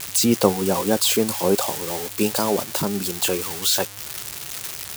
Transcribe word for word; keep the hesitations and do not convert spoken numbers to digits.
知道又一村海棠路邊間雲吞麵最好食